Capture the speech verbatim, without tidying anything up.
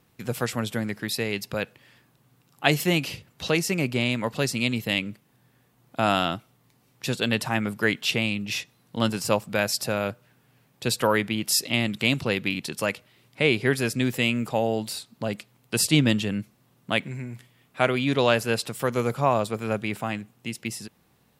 the first one is during the Crusades, but I think placing a game or placing anything uh, just in a time of great change lends itself best to to story beats and gameplay beats. It's like, hey, here's this new thing called like the Steam engine. Like, mm-hmm. how do we utilize this to further the cause? Whether that be find these pieces